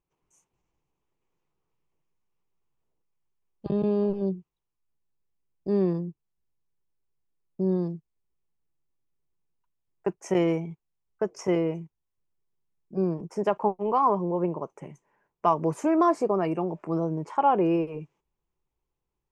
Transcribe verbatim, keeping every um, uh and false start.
음, 음, 음, 그치. 그치. 음, 진짜 건강한 방법인 것 같아. 막 뭐 술 마시거나 이런 것보다는 차라리